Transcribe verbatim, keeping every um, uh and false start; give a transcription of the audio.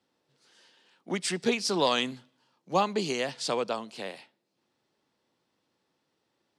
which repeats the line, won't be here, so I don't care.